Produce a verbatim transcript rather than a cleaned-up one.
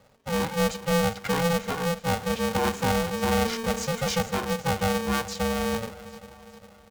und man hat keinen Verantwortlichen dafür, sondern spezifische Verantwortung wahrzunehmen.